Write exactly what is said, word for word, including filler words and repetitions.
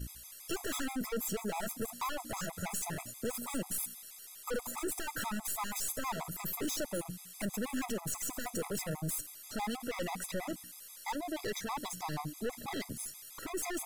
Superfans its videos without the replacement, with links. Go to cleanse dot com slash style for free shipping and three hundred sixty-five day returns. Planning for your next trip? Elevate your travel style with Cleanse. Cleanse has